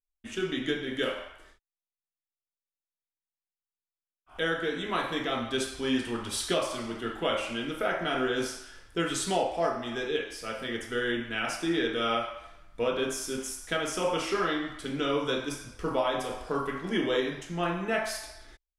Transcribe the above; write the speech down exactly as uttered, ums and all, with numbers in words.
You should be good to go. Erica, you might think I'm displeased or disgusted with your question, and the fact of the matter is, there's a small part of me that is. I think it's very nasty, it, uh, but it's, it's kind of self-assuring to know that this provides a perfect leeway into my next